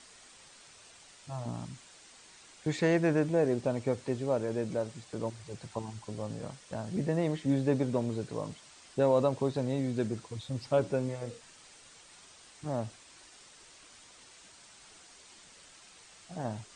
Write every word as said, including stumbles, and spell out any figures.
Ha. Şu şeyi de dediler ya, bir tane köfteci var ya, dediler ki işte domuz eti falan kullanıyor. Yani bir de neymiş, yüzde bir domuz eti varmış. Ya o adam koysa niye yüzde bir koysun zaten yani. Ha. Ha.